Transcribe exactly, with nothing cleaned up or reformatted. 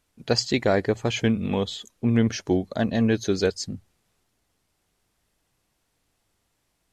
dass die Geige verschwinden muss, um dem Spuk ein Ende zu setzen.